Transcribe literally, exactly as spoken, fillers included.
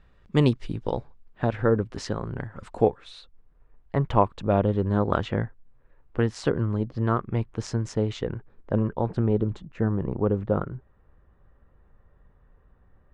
Many people had heard of the cylinder, of course, and talked about it in their leisure, but it certainly did not make the sensation that an ultimatum to Germany would have done.